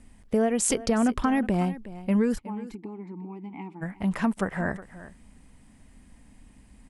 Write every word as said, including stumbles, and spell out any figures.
They let her sit down upon her bed, and Ruth wanted to go to her more than ever and comfort her.